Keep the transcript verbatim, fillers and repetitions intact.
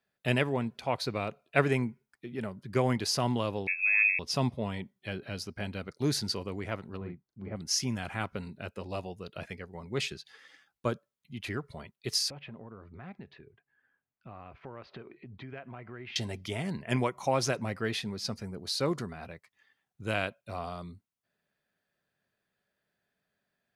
And everyone talks about everything, you know, going to some level at some point as, as the pandemic loosens, although we haven't really, we haven't seen that happen at the level that I think everyone wishes. But to your point, it's such an order of magnitude uh, for us to do that migration again. And what caused that migration was something that was so dramatic that, um,